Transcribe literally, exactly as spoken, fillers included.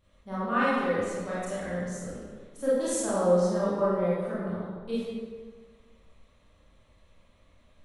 Now my fear is, he writes it earnestly, is that this fellow is no ordinary criminal. If